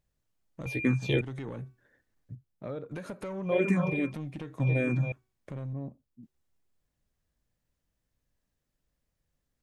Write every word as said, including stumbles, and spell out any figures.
Así que sí, yo creo que igual. A ver, déjate una última porque tengo que ir a comer. Para no